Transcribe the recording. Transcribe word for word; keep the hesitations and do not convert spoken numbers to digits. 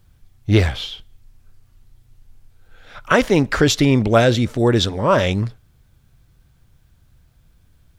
Yes. I think Christine Blasey Ford isn't lying.